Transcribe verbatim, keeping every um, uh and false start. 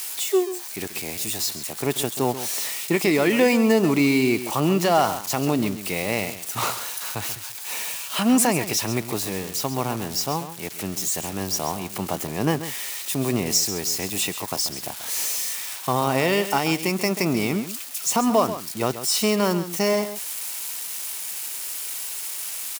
이렇게 해주셨습니다. 그렇죠. 또 이렇게 열려있는 우리 광자 장모님께 항상 이렇게 장미꽃을 선물하면서 예쁜 짓을 하면서 이쁨 받으면은 충분히 에스오에스 해주실 것 같습니다. 어, 엘아이 땡땡땡님 삼 번 여친한테